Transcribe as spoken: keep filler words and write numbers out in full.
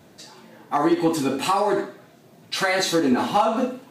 are equal to the power transferred in the hub